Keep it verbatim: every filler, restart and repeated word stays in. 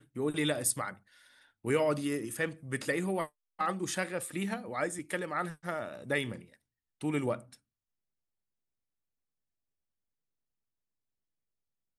يقول لي لا اسمعني، ويقعد ي- فاهم، بتلاقيه هو عنده شغف ليها وعايز يتكلم عنها دايما يعني، طول الوقت.